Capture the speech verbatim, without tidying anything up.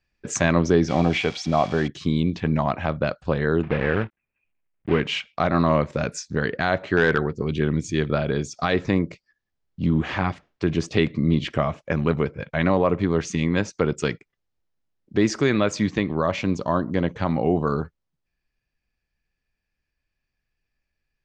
San Jose's ownership's not very keen to not have that player there, which I don't know if that's very accurate or what the legitimacy of that is. I think you have to just take Michkov and live with it. I know a lot of people are seeing this, but it's like, basically, unless you think Russians aren't going to come over,